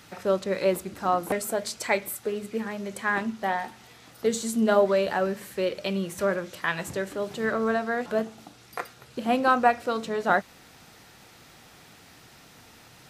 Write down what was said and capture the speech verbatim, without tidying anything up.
filter is because there's such tight space behind the tank that there's just no way I would fit any sort of canister filter or whatever. But the hang-on back filters are